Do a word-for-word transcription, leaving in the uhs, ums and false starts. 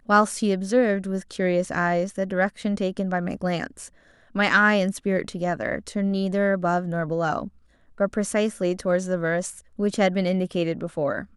whilst he observed with curious eyes the direction taken by my glance, my eye and spirit together, turned neither above nor below, but precisely towards the verse which had been indicated before.